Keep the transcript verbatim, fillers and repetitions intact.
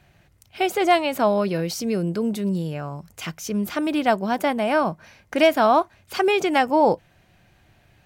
헬스장에서 열심히 운동 중이에요. 작심 삼 일이라고 하잖아요. 그래서 삼 일 지나고